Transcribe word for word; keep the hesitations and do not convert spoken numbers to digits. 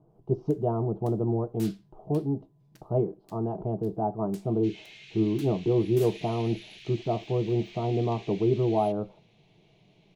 to sit down with one of the more important players on that Panthers back line, somebody who, you know, Bill Zito found Gustav Forsling, signed him off the waiver wire.